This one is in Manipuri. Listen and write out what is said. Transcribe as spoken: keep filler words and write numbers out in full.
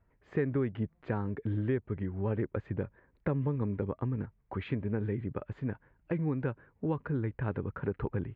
ꯁꯦꯟꯗꯣꯏꯒꯤ ꯆꯥꯡ ꯂꯦꯞꯄꯒꯤ ꯋꯥꯔꯦꯞ ꯑꯁꯤꯗ ꯇꯝꯕ ꯉꯝꯗꯕ ꯑꯃꯅ ꯀꯣꯏꯁꯤꯟꯗꯨꯅ ꯂꯩꯔꯤꯕ ꯑꯁꯤꯅ ꯑꯩꯉꯣꯟꯗ ꯋꯥꯈꯜ ꯂꯩꯇꯥꯗꯕ ꯈꯔ ꯊꯣꯛꯍꯜꯂꯤ꯫